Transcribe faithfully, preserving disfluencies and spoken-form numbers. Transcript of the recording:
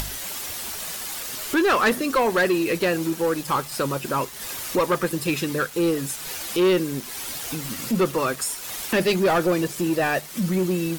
But no, I think already, again, we've already talked so much about what representation there is in the books. I think we are going to see that really